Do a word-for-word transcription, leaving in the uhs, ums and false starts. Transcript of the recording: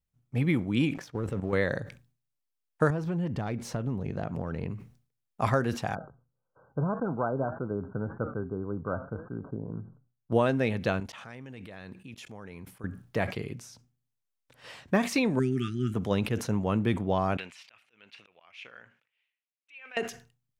maybe weeks worth of wear. Her husband had died suddenly that morning, a heart attack. It happened right after they'd finished up their daily breakfast routine, one they had done time and again each morning for decades. Maxine rolled all of the blankets in one big wad and stuffed them into the washer. Damn it!